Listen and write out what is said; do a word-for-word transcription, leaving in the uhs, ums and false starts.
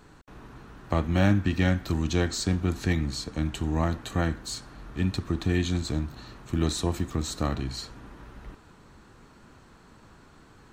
But man began to reject simple things and to write tracts, interpretations, and philosophical studies.